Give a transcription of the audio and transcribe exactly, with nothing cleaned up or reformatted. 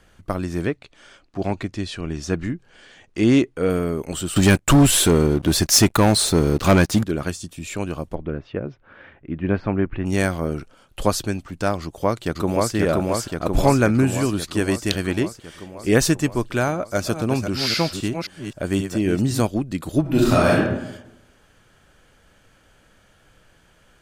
par les évêques pour enquêter sur les abus. Et euh, on se souvient tous euh, de cette séquence euh, dramatique de la restitution du rapport de la C I A Z et d'une assemblée plénière euh, trois semaines plus tard, je crois, qui a commencé à, à, à prendre la mesure de ce qui avait été révélé. Et à cette époque-là, un certain nombre de chantiers avaient été euh, mis en route, des groupes de travail.